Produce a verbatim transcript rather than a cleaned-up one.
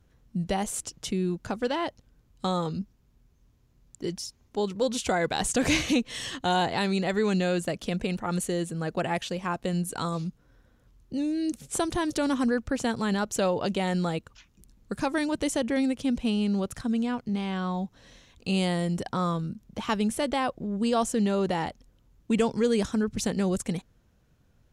best to cover that. Um, it's we'll we'll just try our best, okay? Uh, I mean, everyone knows that campaign promises and like what actually happens um, sometimes don't one hundred percent line up. So again, like we're covering what they said during the campaign, what's coming out now, and um, having said that, we also know that we don't really one hundred percent know what's going to